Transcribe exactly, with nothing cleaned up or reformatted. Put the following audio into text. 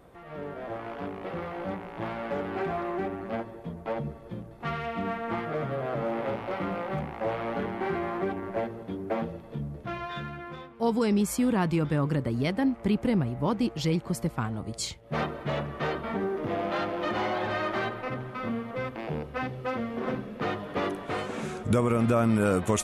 Ovu emisiju Radio Beograda jedan priprema i vodi Željko Stefanović. Dobar dan, poštovani